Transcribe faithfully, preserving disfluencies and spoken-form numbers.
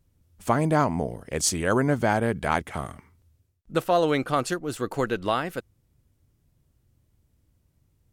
Find out more at Sierra Nevada dot com. The following concert was recorded live at